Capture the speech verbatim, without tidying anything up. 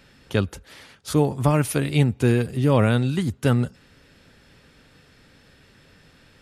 Så varför inte göra en liten